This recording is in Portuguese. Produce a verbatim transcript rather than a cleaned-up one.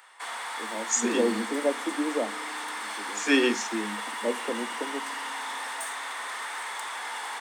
O resto do jardim você não vai conseguir usar. Entendeu? Sim, sim. Basicamente como